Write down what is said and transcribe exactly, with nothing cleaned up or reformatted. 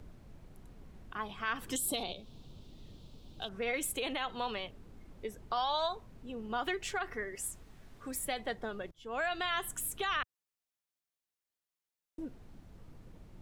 I have to say, a very standout moment is all you mother truckers who said that the Majora Mask sky